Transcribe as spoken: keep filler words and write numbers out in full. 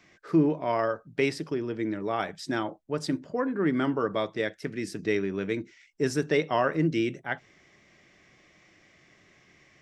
who are basically living their lives. Now, what's important to remember about the activities of daily living is that they are indeed activities